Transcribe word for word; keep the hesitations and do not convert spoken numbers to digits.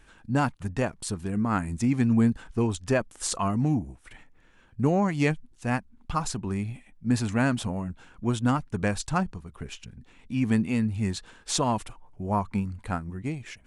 not the depths of their minds, even when those depths are moved, nor yet that possibly Missus Ramshorn was not the best type of a Christian, even in his soft-walking congregation.